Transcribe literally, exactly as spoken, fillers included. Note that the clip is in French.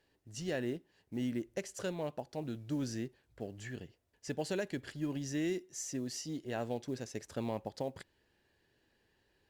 d'y aller, mais il est extrêmement important de doser pour durer. C'est pour cela que prioriser, c'est aussi et avant tout, et ça c'est extrêmement important,